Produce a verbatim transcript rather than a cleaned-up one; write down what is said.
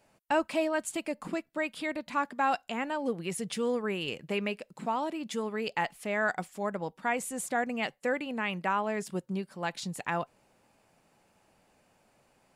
Okay, let's take a quick break here to talk about Ana Luisa Jewelry. They make quality jewelry at fair, affordable prices, starting at thirty-nine dollars with new collections out